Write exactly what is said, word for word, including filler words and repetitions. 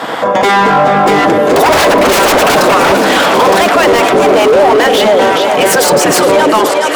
On très connecté des mots en Algérie, et ce sont ces souvenirs d'enfance.